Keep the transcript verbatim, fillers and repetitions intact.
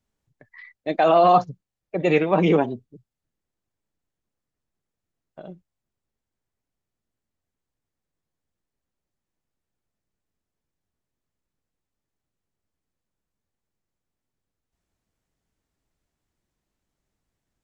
Ya kalau kerja di rumah gimana?